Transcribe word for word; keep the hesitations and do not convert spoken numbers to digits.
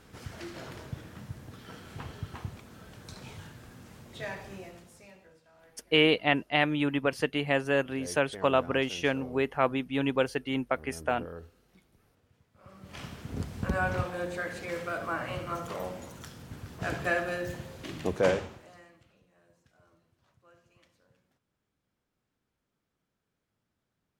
A and M University has a research collaboration with Habib University in Pakistan. I know I don't go to church here, but my aunt and uncle have COVID. Okay. And he has um, blood cancer.